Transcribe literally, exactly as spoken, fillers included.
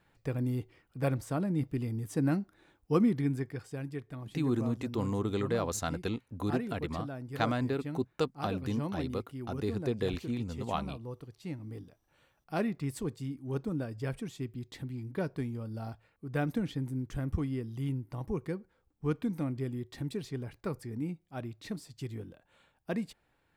തെങ്ങനി ധർമ്മസാലനി പിലിയനി ചെന്നങ് ഒരുന്നൂറ്റി തൊണ്ണൂറുകളുടെ അവസാനത്തിൽ ഗുരിദ് അടിമ കമാൻഡർ കുത്തബ് അൽ-ദിൻ ഐബക് അദ്ദേഹത്തെ ഡൽഹിയിൽ നിന്ന് വാങ്ങി.